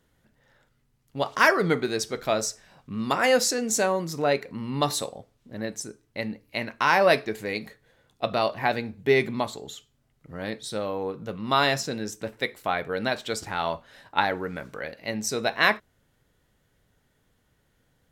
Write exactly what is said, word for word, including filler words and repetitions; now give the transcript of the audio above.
Well, I remember this because myosin sounds like muscle, and it's and and I like to think about having big muscles, right? So the myosin is the thick fiber, and that's just how I remember it. And so the act